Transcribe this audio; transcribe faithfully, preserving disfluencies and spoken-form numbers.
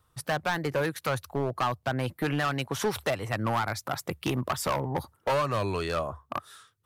Jos tämä bändit on yksitoista kuukautta, niin kyllä ne on niinku suhteellisen nuoresta asti kimpas ollut. On ollut, joo.